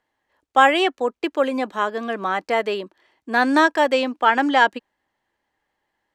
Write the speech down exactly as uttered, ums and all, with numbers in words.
പഴയ പൊട്ടിപ്പൊളിഞ്ഞ ഭാഗങ്ങൾ മാറ്റാതെയും നന്നാക്കാതെയും പണം ലാഭി